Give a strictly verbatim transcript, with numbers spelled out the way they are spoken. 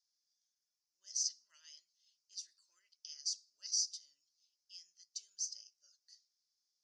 Weston Ryan is recorded as Westoon in the Domesday Book.